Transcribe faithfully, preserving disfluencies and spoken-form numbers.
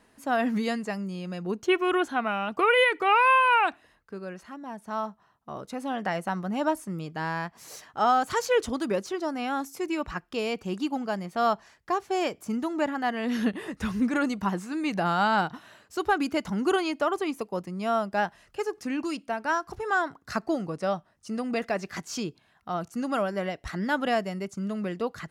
위원장님의 모티브로 삼아 꼬리에 꼬! 그거를 삼아서 어, 최선을 다해서 한번 해봤습니다. 어, 사실 저도 며칠 전에요. 스튜디오 밖에 대기 공간에서 카페 진동벨 하나를 덩그러니 봤습니다. 소파 밑에 덩그러니 떨어져 있었거든요. 그러니까 계속 들고 있다가 커피만 갖고 온 거죠. 진동벨까지 같이. 어, 진동벨 원래 반납을 해야 되는데 진동벨도 같이